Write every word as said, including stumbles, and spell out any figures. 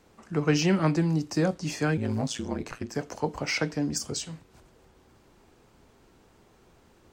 Le régime indemnitaire diffère également suivant les critères propres à chaque administration.